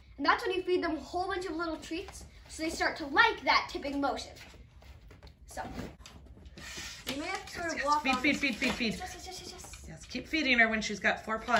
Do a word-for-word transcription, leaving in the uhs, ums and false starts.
And that's when you feed them a whole bunch of little treats, so they start to like that tipping motion. So, you may have to sort of yes, walk yes. Feed, feed, feed, feed, feed. Yes, yes, yes, yes. Yes, keep feeding her when she's got four paws.